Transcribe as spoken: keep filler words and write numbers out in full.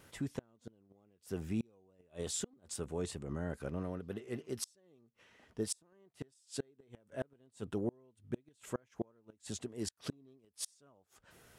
two thousand one. It's the V O A. I assume that's the Voice of America. I don't know what, but it, it's saying that scientists say they have evidence that the world's biggest freshwater lake system is cleaning itself.